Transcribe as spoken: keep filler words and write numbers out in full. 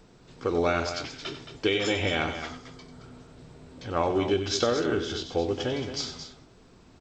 for the last day and a half, and all we did to start it is just pull the chains.